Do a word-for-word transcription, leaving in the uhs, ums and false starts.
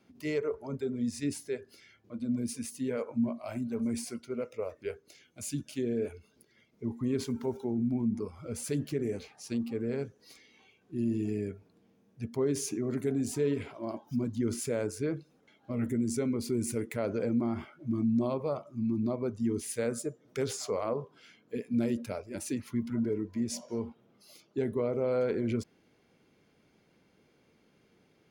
ter onde não existe, onde não existia uma, ainda uma estrutura própria. Assim que eu conheço um pouco o mundo, sem querer, sem querer. E depois eu organizei uma, uma diocese, organizamos o Encercado, é uma, uma, nova, uma nova diocese pessoal na Itália. Assim, fui primeiro bispo e agora eu já